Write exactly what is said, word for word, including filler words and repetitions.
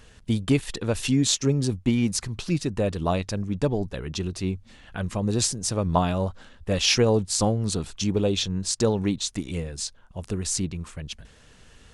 The gift of a few strings of beads completed their delight and redoubled their agility, and from the distance of a mile their shrill songs of jubilation still reached the ears of the receding Frenchmen.